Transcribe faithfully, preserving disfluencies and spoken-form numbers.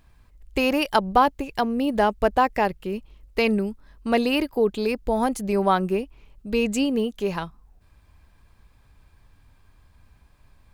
ਤੇਰੇ ਅੱਬਾ ਤੇ ਅੰਮੀ ਦਾ ਪਤਾ ਕਰਕੇ ਤੈਨੂੰ ਮਲੇਰਕੋਟਲੇ ਪਹੁੰਚ ਦਿਓਵਾਂਗੇ, ਬੇਜੀ ਨੇ ਕੀਹਾ.